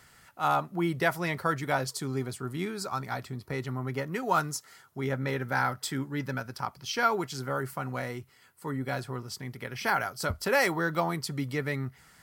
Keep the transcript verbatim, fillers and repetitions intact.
Um, we definitely encourage you guys to leave us reviews on the iTunes page. And when we get new ones, we have made a vow to read them at the top of the show, which is a very fun way for you guys who are listening to get a shout out. So today we're going to be giving